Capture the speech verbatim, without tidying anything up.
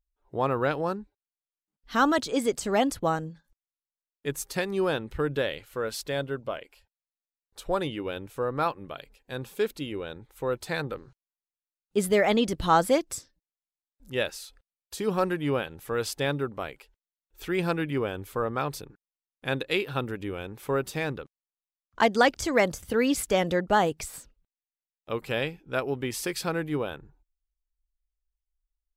Want to rent one? How much is it to rent one? It's ten yuan per day for a standard bike, twenty yuan for a mountain bike, and fifty yuan for a tandem. Is there any deposit? Yes, two hundred yuan for a standard bike, three hundred yuan for a mountain, and eight hundred yuan for a tandem. I'd like to rent three standard bikes. Okay, that will be six hundred yuan.